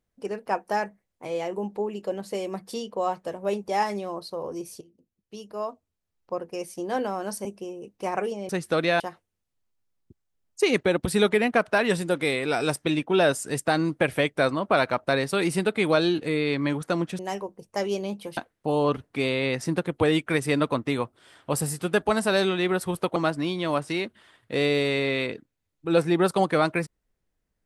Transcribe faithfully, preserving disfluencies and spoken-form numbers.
querer captar eh, algún público, no sé, más chico, hasta los veinte años o diez y pico, porque si no, no, no sé, que, que arruine Esa historia. ya. Sí, pero pues si lo querían captar, yo siento que la- las películas están perfectas, ¿no? Para captar eso. Y siento que igual eh, me gusta mucho En algo que está bien hecho ya. porque siento que puede ir creciendo contigo. O sea, si tú te pones a leer los libros justo con más niño o así, eh, los libros como que van creciendo